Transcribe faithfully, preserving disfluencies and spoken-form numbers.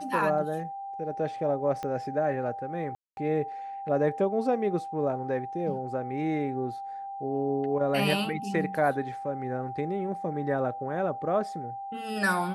sei lá, Cuidados. né? Será que tu acha que ela gosta da cidade lá também? Porque ela deve ter alguns amigos por lá, não deve ter? Uns amigos, ou ela é Tem, realmente tem. cercada de família? Ela não tem nenhum familiar lá com ela, próximo? Não.